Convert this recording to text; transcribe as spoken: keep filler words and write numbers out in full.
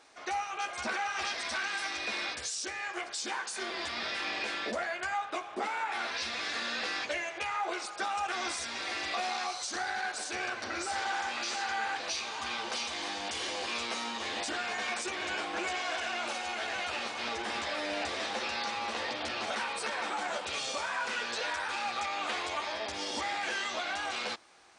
Sheriff Jackson went out the back, and now his daughters are dressed in black. Dressed in black. I tell her, by the devil, where you at?